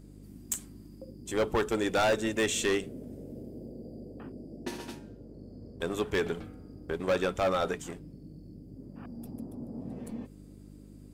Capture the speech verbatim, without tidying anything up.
Tive a oportunidade e deixei. Menos o Pedro. O Pedro não vai adiantar nada aqui.